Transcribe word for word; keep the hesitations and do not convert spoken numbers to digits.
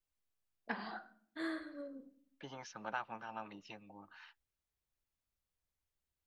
啊，毕竟什么大风大浪没见过。